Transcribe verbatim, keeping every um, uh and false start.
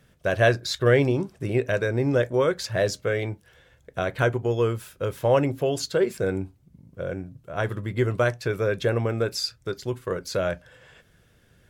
that has screening the, at an Inlet Works has been uh, capable of, of finding false teeth and and able to be given back to the gentleman that's that's looked for it. So